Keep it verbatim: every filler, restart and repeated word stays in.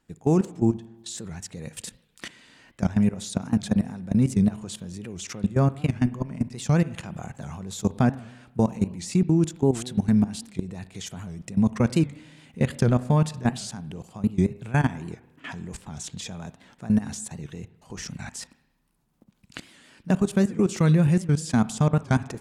به گلف بود صورت گرفت. در همین راستا انتونی البنیزی نخست وزیر استرالیا که هنگام انتشار این خبر در حال صحبت با ای بی سی بود گفت مهم است که در کشورهای دموکراتیک اختلافات در صندوق‌های رأی حل و فصل شود و نه از طریق خشونت. نخست وزیر استرالیا حزب سبزها را تحت